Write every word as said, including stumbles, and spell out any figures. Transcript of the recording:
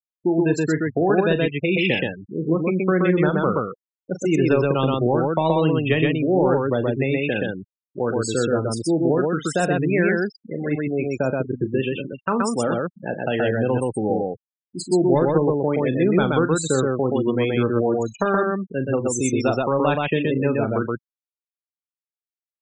School District Board of Education is looking for a new member. The seat is open on the board following Jenny Ward's resignation. Ward has served on the school board for seven years and recently accepted the position of counselor at Tyrant Middle School. The school board will appoint a new member to serve for the remainder of Ward's term until the seat is up for election in November